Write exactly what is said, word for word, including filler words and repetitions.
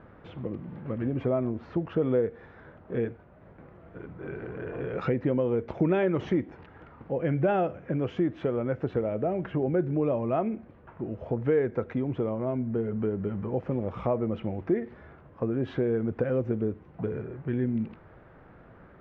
במילים שלנו סוג של, איך הייתי אומר, תכונה אנושית, או עמדה אנושית של הנפש של האדם, כשהוא עומד מול העולם, הוא חווה את הקיום של העולם באופן רחב ומשמעותי. חזון איש מתאר את זה במילים